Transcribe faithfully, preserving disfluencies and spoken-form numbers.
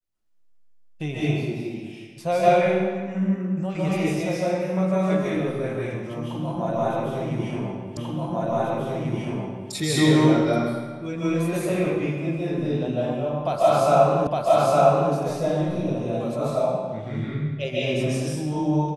Sí, Sí, sí, sí. ¿sabe? ¿Sabe? Mm, no, y No, es y que, es que, ¿sabe ¿sabe qué qué pasa? pasa? Que Que los los perritos perritos son son como como malos de malos de hijo, hijo, son como malos de hijo. Sí, es Sí, es verdad. verdad. Tuve Tuve un Stereo estéreo picnic picnic desde desde el el año año pasado, no, pasado, pasado, no pasado, no este este año, año, sino sino el del del año año pasado. pasado. Ujú. En En ese ese estuvo estuvo